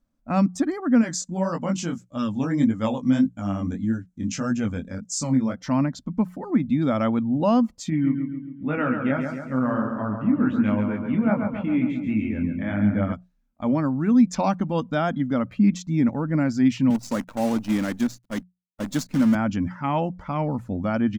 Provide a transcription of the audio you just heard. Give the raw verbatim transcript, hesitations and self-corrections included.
Um, today, we're going to explore a bunch of, of learning and development um, that you're in charge of at, at Sony Electronics. But before we do that, I would love to let our guests or our, our viewers know that you have a P H D, and, and uh, I want to really talk about that. You've got a P H D in organizational psychology, and I just I, I just can imagine how powerful that